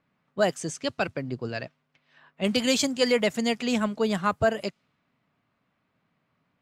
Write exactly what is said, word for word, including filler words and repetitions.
वो एक्सिस के परपेंडिकुलर है। इंटीग्रेशन के लिए डेफिनेटली हमको यहाँ पर एक